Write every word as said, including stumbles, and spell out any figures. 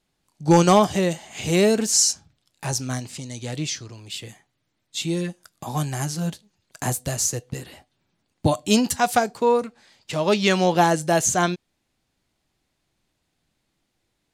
گناه حرص از منفی نگری شروع میشه. چیه؟ آقا نذار از دستت بره. با این تفکر که آقا یه موقع از دستم